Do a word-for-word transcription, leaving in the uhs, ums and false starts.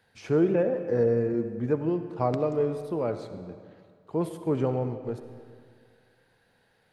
Şöyle, e, bir de bunun tarla mevzusu var şimdi. Koskocaman mesela